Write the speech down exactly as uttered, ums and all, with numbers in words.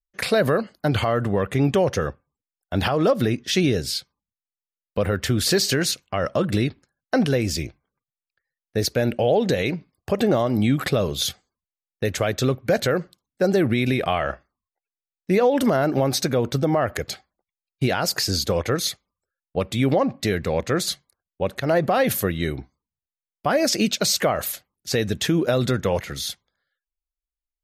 clever and hard-working daughter, and how lovely she is. But her two sisters are ugly and lazy. They spend all day putting on new clothes. They try to look better than they really are. The old man wants to go to the market. He asks his daughters, "What do you want, dear daughters? What can I buy for you?" "Buy us each a scarf," say the two elder daughters.